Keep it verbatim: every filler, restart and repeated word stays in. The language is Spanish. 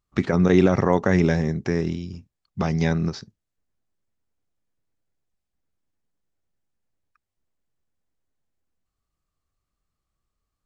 picando ahí las rocas y la gente ahí bañándose.